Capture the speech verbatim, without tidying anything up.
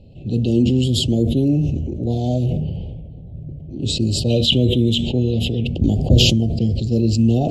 the dangers of smoking, why you see the slide smoking is cool. I forgot to put my question mark there because that is not